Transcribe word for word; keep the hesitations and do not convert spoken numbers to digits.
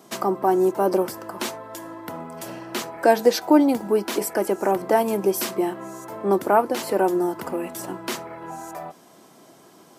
в компании подростков. Каждый школьник будет искать оправдание для себя, но правда все равно откроется.